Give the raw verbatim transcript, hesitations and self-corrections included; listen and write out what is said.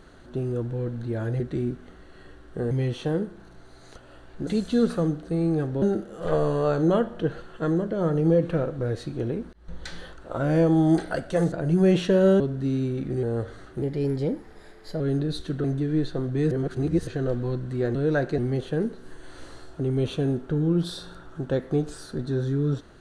about the Anity animation. Teach you something about. Uh, I'm not. I'm not an animator basically. I am. I can animation the uh, Unity engine. So in this tutorial, give you some basic information about the like animation, animation tools and techniques which is used